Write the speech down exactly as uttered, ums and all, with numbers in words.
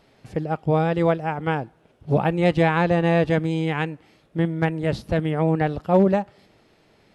في الأقوال والأعمال، وأن يجعلنا جميعا ممن يستمعون القول